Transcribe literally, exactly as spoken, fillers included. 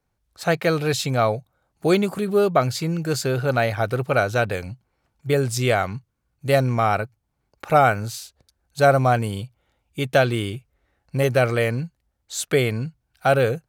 cycle रेसिंआव बयनिख्रुइबो बांसिन गोसो होनाय हादोरफोरा जादों Belgium, Denmark, France, Germany, Italy, Netherland, Spain आरो